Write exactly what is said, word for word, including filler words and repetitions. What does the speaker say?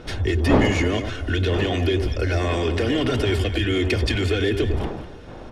Et début juin, le dernier en date, la dernière en date avait frappé le quartier de Valette.